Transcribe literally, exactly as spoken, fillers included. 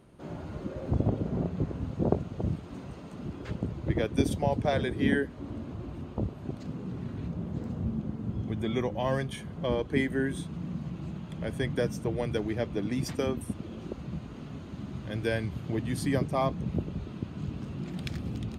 We got this small pallet here with the little orange uh, pavers. I think that's the one that we have the least of. And then what you see on top,